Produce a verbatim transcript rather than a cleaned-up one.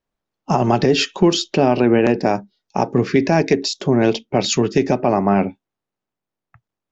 El mateix curs de la Ribereta aprofita aquests túnels per sortir cap a la mar.